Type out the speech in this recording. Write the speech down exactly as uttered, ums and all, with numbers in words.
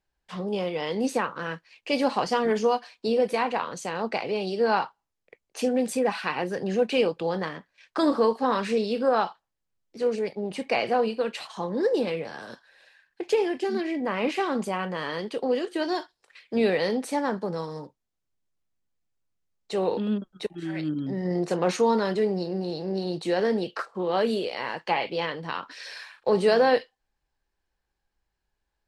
成年人，你想啊，这就好像是说一个家长想要改变一个青春期的孩子，你说这有多难？更何况是一个，就是你去改造一个成年人，这个真的是难上加难。就我就觉得，女人千万不能就嗯就是嗯嗯，怎么说呢？就你你你觉得你可以改变他，我觉得